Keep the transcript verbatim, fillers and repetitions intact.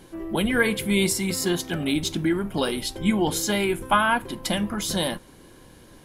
When your H V A C system needs to be replaced, you will save five to ten percent.